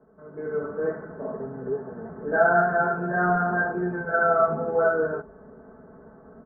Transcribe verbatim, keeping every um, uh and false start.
لا إله إلا هو